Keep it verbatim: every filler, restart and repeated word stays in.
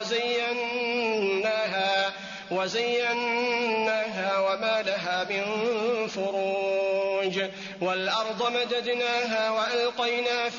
وزيناها, وزيناها وما لها من فروج والأرض مددناها وألقينا